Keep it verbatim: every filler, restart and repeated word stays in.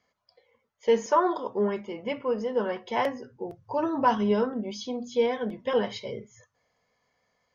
Ses cendres ont été déposées dans la case au columbarium du cimetière du Père-Lachaise.